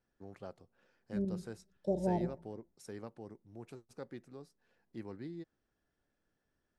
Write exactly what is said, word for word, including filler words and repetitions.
un rato. Mm, Entonces qué se iba raro. por, se iba por muchos capítulos y volvía